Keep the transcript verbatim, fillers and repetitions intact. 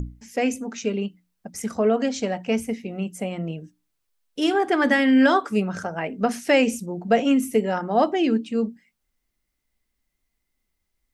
פייסבוק שלי, הפסיכולוגיה של הכסף עם ניצה יניב. אם אתם עדיין לא עוקבים אחריי, בפייסבוק, באינסטגרם או ביוטיוב,